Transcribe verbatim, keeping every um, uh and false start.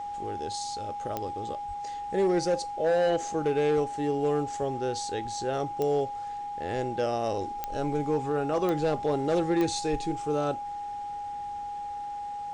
where this uh, parabola goes up. Anyways, that's all for today. Hopefully you learned from this example, and uh, I'm going to go over another example in another video. Stay tuned for that.